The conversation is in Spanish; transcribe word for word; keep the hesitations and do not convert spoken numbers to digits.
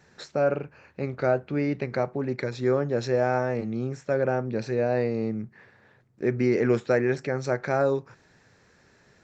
estar en cada tweet, en cada publicación, ya sea en Instagram, ya sea en, en vi- en los trailers que han sacado.